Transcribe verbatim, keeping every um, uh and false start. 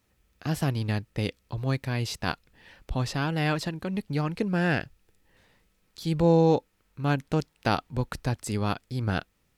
อาซานินาเตะโอโมยไกชิตะพอเช้าแล้วฉันก็นึกย้อนขึ้นมาคิโบมาโตตะโบคุตาจิวะอิมะ